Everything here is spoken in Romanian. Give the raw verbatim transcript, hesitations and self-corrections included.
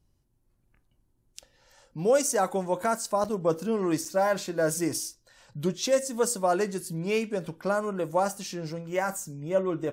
Moise a convocat sfatul bătrânului Israel și le-a zis: duceți-vă să vă alegeți miei pentru clanurile voastre și înjunghiați mielul de